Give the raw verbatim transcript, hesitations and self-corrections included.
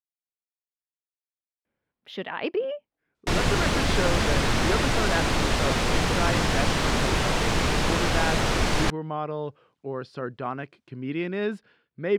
Should I be? Let the record show that you ever started asking yourself, should I invest in what a quarterback, supermodel, or sardonic comedian is? Maybe